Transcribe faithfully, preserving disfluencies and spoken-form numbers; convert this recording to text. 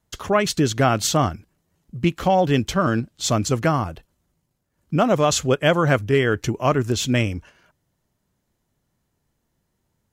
Christ is God's Son, be called in turn sons of God. None of us would ever have dared to utter this name